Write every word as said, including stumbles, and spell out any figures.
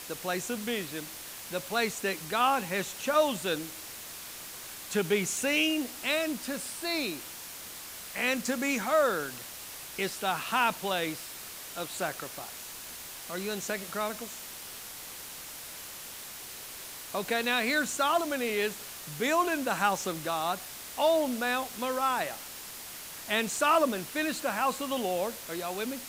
the place of vision, the place that God has chosen to be seen and to see and to be heard. It's the high place of sacrifice. Are you in Second Chronicles? Okay, now here Solomon is building the house of God on Mount Moriah. And Solomon finished the house of the Lord. Are y'all with me?